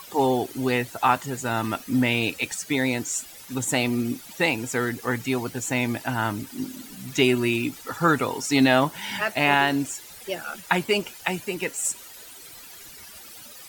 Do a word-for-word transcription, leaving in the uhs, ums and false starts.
people with autism may experience the same things or, or deal with the same um, daily hurdles, you know? Absolutely. And yeah, I think, I think it's,